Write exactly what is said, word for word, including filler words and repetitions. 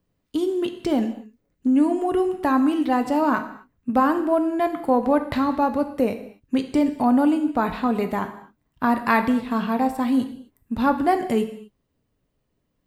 ᱤᱧ ᱢᱤᱫᱴᱟᱝ ᱧᱩᱢᱩᱨᱩᱢ ᱛᱟᱹᱢᱤᱞ ᱨᱟᱡᱟᱣᱟᱜ ᱵᱟᱝ ᱵᱚᱨᱱᱚᱱᱟᱱ ᱠᱚᱵᱚᱨ ᱴᱷᱟᱶ ᱵᱟᱵᱚᱫᱛᱮ ᱢᱤᱫᱴᱟᱝ ᱚᱱᱚᱞᱤᱧ ᱯᱟᱲᱦᱟᱣ ᱞᱮᱫᱟ ᱟᱨ ᱟᱹᱰᱤ ᱦᱟᱦᱟᱲᱟ ᱥᱟᱹᱦᱤᱡ ᱵᱷᱟᱵᱽᱱᱟᱧ ᱟᱹᱭᱠᱟᱹᱣ ᱾